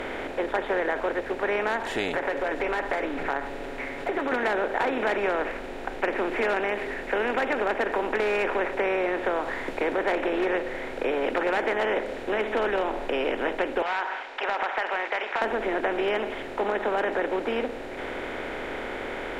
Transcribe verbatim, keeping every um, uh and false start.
el fallo de la Corte Suprema sí. respecto al tema tarifas. Eso por un lado, hay varias presunciones sobre un fallo que va a ser complejo, extenso, que después hay que ir, eh, porque va a tener, no es solo eh, respecto a qué va a pasar con el tarifazo, sino también cómo eso va a repercutir